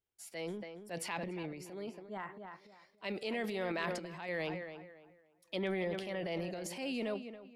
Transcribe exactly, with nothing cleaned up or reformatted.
thing that's happened to me recently. Yeah. I'm interviewing, I'm actively hiring, interviewing a candidate, and he goes, hey, you know,